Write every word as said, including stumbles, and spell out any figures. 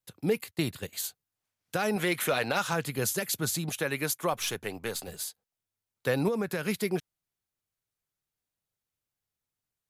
Mick Dietrichs. Dein Weg für ein nachhaltiges sechs- bis siebenstelliges Dropshipping-Business. Denn nur mit der richtigen